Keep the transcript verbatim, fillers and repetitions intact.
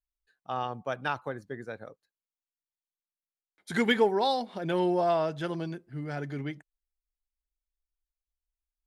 um, but not quite as big as I'd hoped. It's a good week overall. I know uh, a gentleman who had a good week